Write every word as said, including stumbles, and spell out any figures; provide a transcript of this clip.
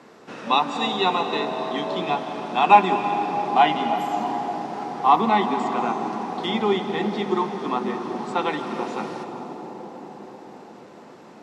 松井山で雪がなな両参ります。危ないですから黄色い点字ブロックまでお下がりください。